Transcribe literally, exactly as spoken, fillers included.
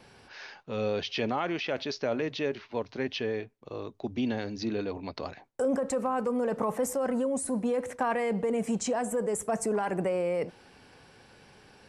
scenariu și aceste alegeri vor trece cu bine în zilele următoare. Încă ceva, domnule profesor, e un subiect care beneficiază de spațiu larg de